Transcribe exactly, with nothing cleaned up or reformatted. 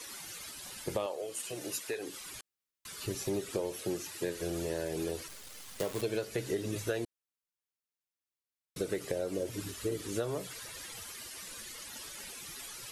Ben olsun isterim. Kesinlikle olsun isterim yani. Ya bu da biraz pek elimizden da pek karar verdiğimiz değiliz ama